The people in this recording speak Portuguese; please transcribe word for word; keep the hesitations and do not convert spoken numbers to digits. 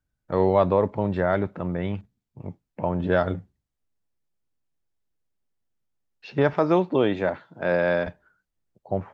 Eu adoro pão de alho também. Um pão de alho. Cheguei a fazer os dois já. É, com-